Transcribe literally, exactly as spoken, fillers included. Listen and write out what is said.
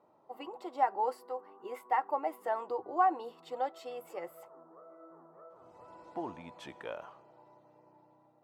vinte de agosto, está começando o Amirte Notícias. Política.